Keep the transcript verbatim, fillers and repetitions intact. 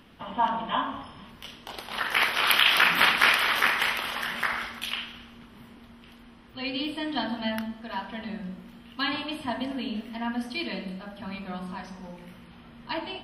감사합니다. Ladies and gentlemen, good afternoon. My name is Habin Lee, and I'm a student of Gyeonggi Girls High School. I think